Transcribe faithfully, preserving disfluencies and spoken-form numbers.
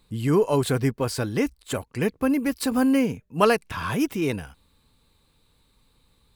यो औषधि पसलले चकलेट पनि बेच्छ भन्ने मलाई थाहै थिएन!